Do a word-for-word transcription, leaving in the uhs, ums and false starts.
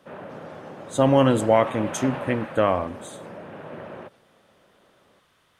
Someone is walking two pink dogs.